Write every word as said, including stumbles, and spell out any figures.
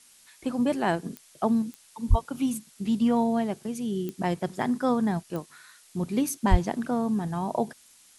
Thế không biết là ông ông có cái vi- video hay là cái gì bài tập giãn cơ nào kiểu một list bài giãn cơ mà nó ok